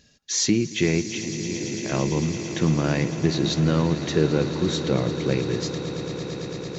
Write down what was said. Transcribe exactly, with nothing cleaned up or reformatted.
C J album to my This Is No to the Gustar playlist.